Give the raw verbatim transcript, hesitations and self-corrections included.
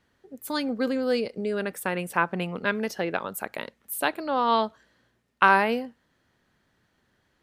something really, really new and exciting is happening. I'm going to tell you that one second. Second of all, I